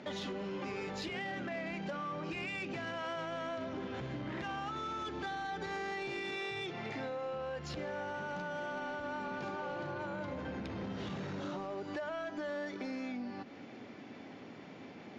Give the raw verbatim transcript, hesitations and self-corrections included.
兄弟姐妹都一样，好大的一个家，好大的一